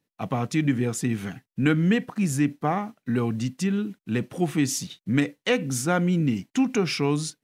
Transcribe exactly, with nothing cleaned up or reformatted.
à partir du verset vingt. « Ne méprisez pas, leur dit-il, les prophéties, mais examinez toutes choses